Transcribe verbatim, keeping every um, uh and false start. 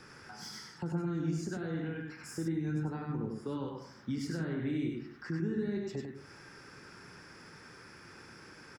사사는 이스라엘을 다스리는 사람으로서 이스라엘이 그들의 죄